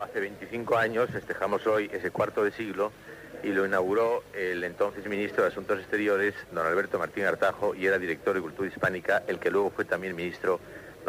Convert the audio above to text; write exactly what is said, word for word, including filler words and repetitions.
Hace veinticinco años festejamos hoy ese cuarto de siglo y lo inauguró el entonces ministro de Asuntos Exteriores, don Alberto Martín Artajo, y era director de Cultura Hispánica, el que luego fue también ministro